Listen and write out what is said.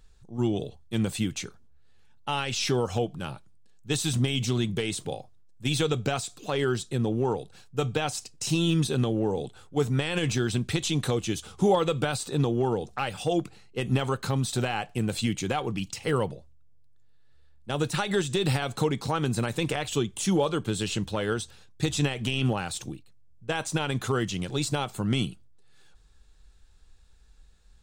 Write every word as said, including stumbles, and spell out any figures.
rule in the future? I sure hope not. This is Major League Baseball. These are the best players in the world, the best teams in the world, with managers and pitching coaches who are the best in the world. I hope it never comes to that in the future. That would be terrible. Now, the Tigers did have Cody Clemens and I think actually two other position players pitch in that game last week. That's not encouraging, at least not for me.